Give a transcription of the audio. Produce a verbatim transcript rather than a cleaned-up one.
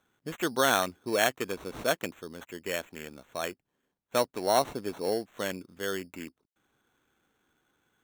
Mister Brown, who acted as a second for Mister Gaffney in the fight, felt the loss of his old friend very deep.